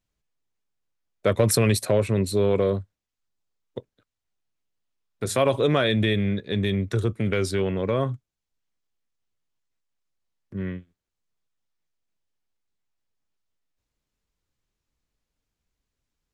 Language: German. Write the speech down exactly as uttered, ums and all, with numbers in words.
Da konntest du noch nicht tauschen und so, oder? Das war doch immer in den, in den dritten Versionen, oder? Hm.